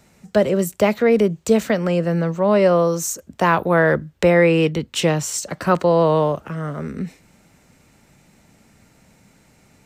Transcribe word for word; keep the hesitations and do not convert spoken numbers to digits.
but it was decorated differently than the royals that were buried just a couple, um,